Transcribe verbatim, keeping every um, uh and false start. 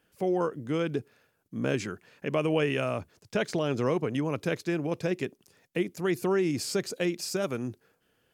for good measure. Hey, by the way, uh, the text lines are open. You want to text in, we'll take it. eight three three, six eight seven,